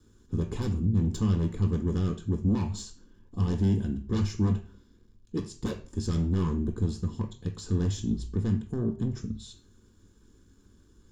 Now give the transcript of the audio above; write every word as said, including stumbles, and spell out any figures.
the cavern entirely covered without with moss, ivy and brushwood. Its depth is unknown because the hot exhalations prevent all entrance.